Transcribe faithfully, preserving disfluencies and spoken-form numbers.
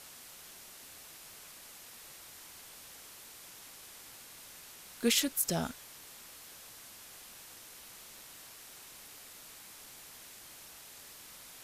Geschützter.